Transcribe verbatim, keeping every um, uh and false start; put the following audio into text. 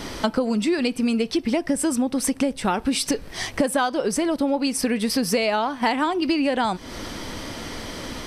Kavuncu yönetimindeki plakasız motosiklet çarpıştı. Kazada özel otomobil sürücüsü Z A herhangi bir yara almadı.